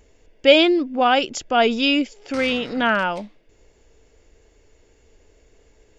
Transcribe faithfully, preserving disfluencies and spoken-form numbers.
Been white by you three now.